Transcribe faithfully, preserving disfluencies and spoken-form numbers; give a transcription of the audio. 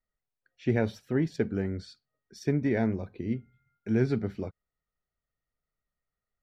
She has three siblings: Cindy Ann Lucky, Elizabeth Lucky,